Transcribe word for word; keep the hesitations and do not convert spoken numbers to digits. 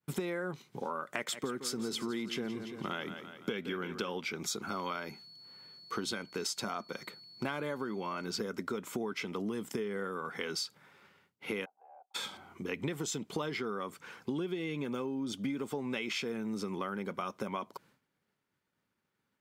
there, or experts in this region, I beg your indulgence in how I present this topic. Not everyone has had the good fortune to live there or has had magnificent pleasure of living in those beautiful nations and learning about them up.